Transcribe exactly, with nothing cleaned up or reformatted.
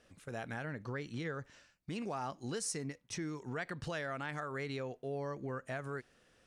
for that matter, and a great year. Meanwhile, listen to Record Player on iHeartRadio or wherever